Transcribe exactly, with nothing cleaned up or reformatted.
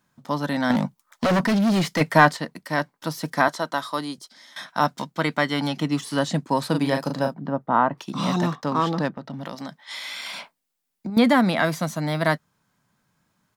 Pozri na ňu. Lebo keď vidíš tie káče, ká, proste káčatá chodiť a po prípade niekedy už to začne pôsobiť ako dva, dva párky, nie? Áno, tak to už áno. To je potom hrozné. Nedá mi, aby som sa nevrátila